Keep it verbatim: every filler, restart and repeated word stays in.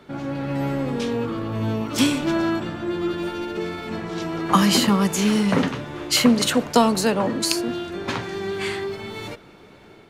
Ay Şadi, şimdi çok daha güzel olmuşsun.